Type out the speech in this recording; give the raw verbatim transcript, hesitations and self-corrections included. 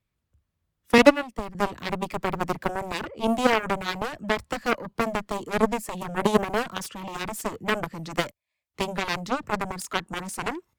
Federal தேர்தல் அறிவிக்கப்படுவதற்கு முன்னர் இந்தியாவுடனான வர்த்தக ஒப்பந்தத்தை இறுதி செய்ய முடியும் என ஆஸ்திரேலிய அரசு நம்புகின்றது. திங்களன்று பிரதமர் ஸ்காட் மாரிசனும்